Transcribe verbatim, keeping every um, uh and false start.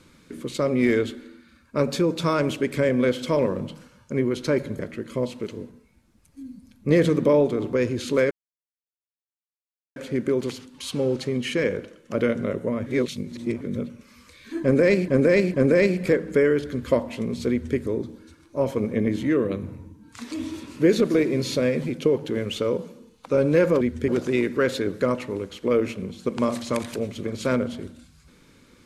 For some years, until times became less tolerant and he was taken to Gatwick Hospital. Near to the boulders where he slept, he built a small tin shed. I don't know why he wasn't in it. And they, and they, and they kept various concoctions that he pickled, often in his urine. Visibly insane, he talked to himself, though never with the aggressive guttural explosions that mark some forms of insanity.